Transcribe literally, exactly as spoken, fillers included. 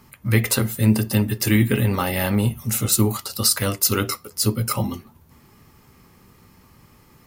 Victor findet den Betrüger in Miami und versucht, das Geld zurückzubekommen.